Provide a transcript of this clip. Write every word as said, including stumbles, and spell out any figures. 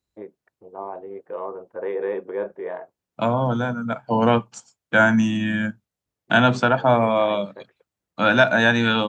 عليك، الله عليك، آه، ده أنت رايق، رايق بجد يعني. اه لا لا لا حوارات يعني. انا بصراحة باين شكلك. آه، لا يعني